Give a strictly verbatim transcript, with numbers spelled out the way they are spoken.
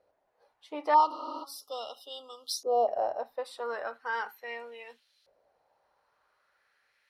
She died in Moscow a few months later, officially of heart failure.